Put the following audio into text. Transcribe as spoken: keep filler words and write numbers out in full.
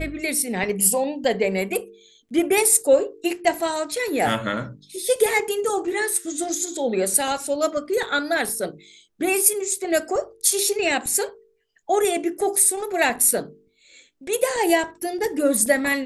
Bilirsin hani biz onu da denedik. Bir bez koy, ilk defa alacaksın ya. Aha. Kişi geldiğinde o biraz huzursuz oluyor. Sağa sola bakıyor, anlarsın. Bezin üstüne koy, çişini yapsın. Oraya bir kokusunu bıraksın. Bir daha yaptığında gözlemen